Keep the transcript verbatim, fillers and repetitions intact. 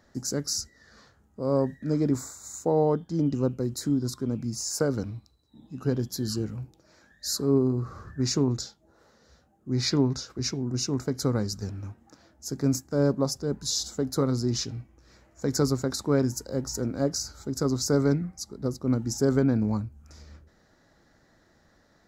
six x. Uh, negative fourteen divided by two, that's going to be seven, equated to zero. So we should, we should, we should, we should factorize then now. Second step, last step is factorization. Factors of x squared is x and x. Factors of seven, that's going to be seven and one.